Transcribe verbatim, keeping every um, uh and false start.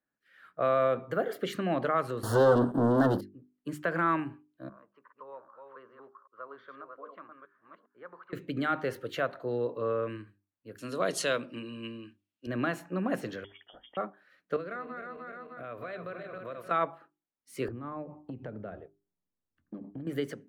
Давай розпочнемо одразу з навіть Інстаграм, Тікток, Фейсбук залишимо на потім. Я би хотів підняти спочатку, як це називається, не мес, ну, месенджер. Телеграм, Вайбер, Ватсап, Сигнал і так далі. Ну, мені здається,